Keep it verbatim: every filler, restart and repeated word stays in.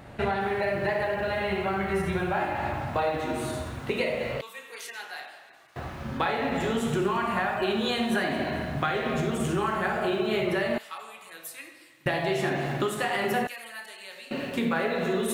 environment and that alkaline environment is given by bile juice. ठीक है, तो फिर क्वेश्चन आता है, bile juice do not have any enzyme. Bile juice do not have any enzyme. How it helps in digestion? तो उसका answer क्या रहना चाहिए अभी कि bile juice